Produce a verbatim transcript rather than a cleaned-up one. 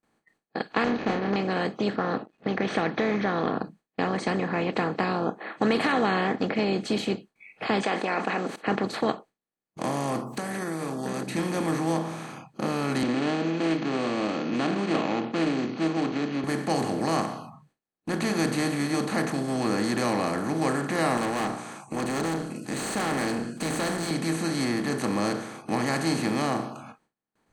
呃安全的那个地方，那个小镇上了，然后小女孩也长大了。我没看完，你可以继续看一下第二部，还还不错。哦，但是我听他们说，呃，里面那个男主角被最后结局被爆头了，那这个结局就太出乎我的意料了。如果是这样的话，我觉得下面第三季、第四季这怎么往下进行啊？